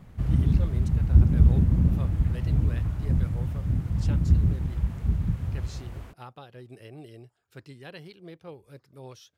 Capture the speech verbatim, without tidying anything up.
de ældre mennesker, der har behov for, hvad det nu er, de har behov for, samtidig med, at vi, kan vi sige, arbejder i den anden ende. Fordi jeg er da helt med på, at vores